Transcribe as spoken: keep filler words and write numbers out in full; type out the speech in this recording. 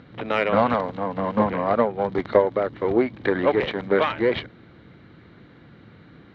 Tonight on? No, no, no, no, no, okay. no. I don't want to be called back for a week till you okay, get your investigation. Fine.